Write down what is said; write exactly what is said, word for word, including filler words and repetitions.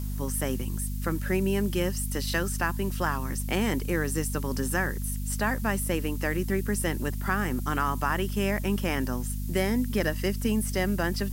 savings. From premium gifts to show-stopping flowers and irresistible desserts, start by saving thirty-three percent with Prime on all body care and candles. Then get a fifteen-stem bunch of